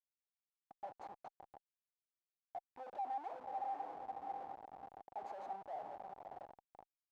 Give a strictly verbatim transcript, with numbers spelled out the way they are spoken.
अच्छा शंकर